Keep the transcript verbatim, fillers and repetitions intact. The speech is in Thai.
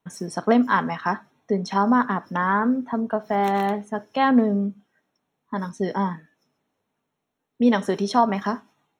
หนังสือสักเล่มอ่านไหมคะ? ตื่นเช้ามาอาบน้ำ ทำกาแฟสักแก้วหนึ่ง หาหนังสืออ่าน มีหนังสือที่ชอบไหมคะ?